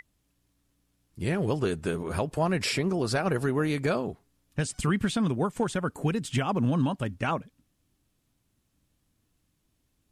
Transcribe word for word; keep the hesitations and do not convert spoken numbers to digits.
Yeah, well, the, the help wanted shingle is out everywhere you go. Has three percent of the workforce ever quit its job in one month? I doubt it.